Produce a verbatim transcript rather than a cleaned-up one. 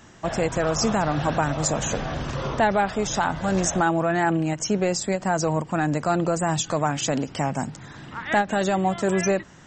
اعتراضی در آنها برگزار شد. در برخی شهرها نیز ماموران امنیتی به سوی تظاهر کنندگان گاز اشک‌آور شلیک کردند. در تجمعات روز